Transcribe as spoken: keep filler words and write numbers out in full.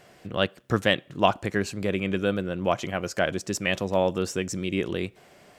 like prevent lockpickers from getting into them, and then watching how this guy just dismantles all of those things immediately.